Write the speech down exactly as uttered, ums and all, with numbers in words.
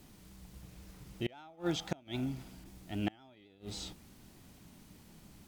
The hour is coming, and now is,